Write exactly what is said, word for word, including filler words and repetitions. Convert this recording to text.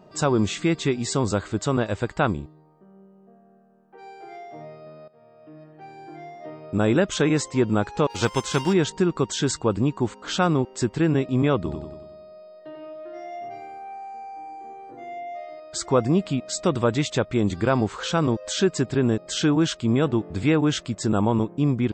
całym świecie i są zachwycone efektami. Najlepsze jest jednak to, że potrzebujesz tylko trzy składników: chrzanu, cytryny i miodu. Składniki: sto dwadzieścia pięć gramów chrzanu, trzy cytryny, trzy łyżki miodu, dwie łyżki cynamonu, imbir,